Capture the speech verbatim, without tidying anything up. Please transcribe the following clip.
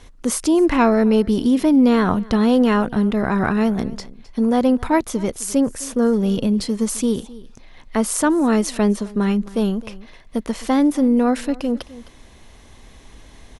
The steam power may be even now dying out under our island, and letting parts of it sink slowly into the sea. As some wise friends of mine think, that the fens in Norfolk and